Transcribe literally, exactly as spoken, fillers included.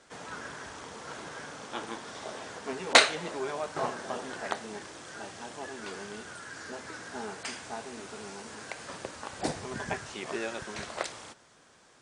เหมือนที่ผมเมื่อกี้ให้ดูให้ว่าตอนตอนที่ใส่ยังไงไหล่ซ้ายก็ต้องอยู่ตรงนี้แล้วอ่าซ้ายต้องอยู่ตรงนั้นมันต้องแอคทีฟเยอะครับตรงนี้